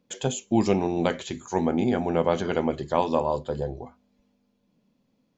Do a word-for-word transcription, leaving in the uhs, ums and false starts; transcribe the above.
Aquestes usen un lèxic romaní amb una base gramatical de l'alta llengua.